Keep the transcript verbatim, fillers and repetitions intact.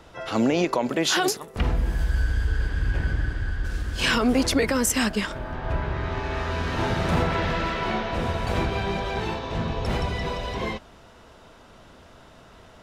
हमने ये कंपटीशन हम... ये हम बीच में कहां से आ गया?